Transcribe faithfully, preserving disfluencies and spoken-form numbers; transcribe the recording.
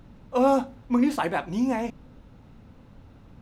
เออมึงนิสัยแบบนี้ไง